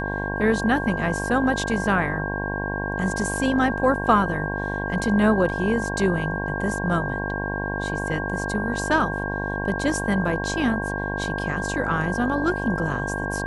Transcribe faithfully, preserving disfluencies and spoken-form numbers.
there is nothing I so much desire as to see my poor father and to know what he is doing at this moment." She said this to herself, but just then by chance she cast her eyes on a looking-glass that